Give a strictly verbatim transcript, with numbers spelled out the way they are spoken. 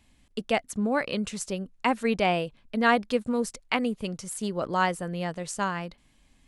It gets more interesting every day, and I'd give most anything to see what lies on the other side.